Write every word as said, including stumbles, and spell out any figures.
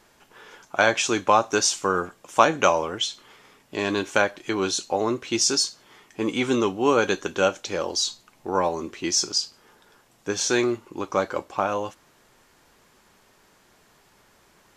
I actually bought this for five dollars, and in fact it was all in pieces, and even the wood at the dovetails were all in pieces. This thing looked like a pile of